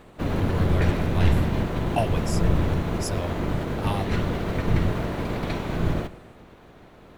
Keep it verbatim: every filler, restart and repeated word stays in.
in life, always. So, um,